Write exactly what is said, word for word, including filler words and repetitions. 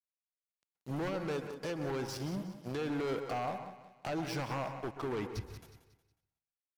Mohamed Emwazi naît le à Al Jarrah au Koweït.